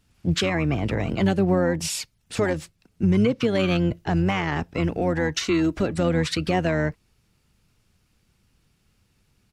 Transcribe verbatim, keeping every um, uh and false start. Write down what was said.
gerrymandering. In other words, sort of manipulating a map in order to put voters together.